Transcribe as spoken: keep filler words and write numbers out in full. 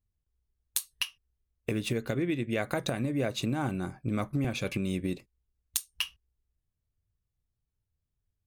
Ebicweka bibiri bya kataano ebya kinaana ni makumi ashatu n'ibiri.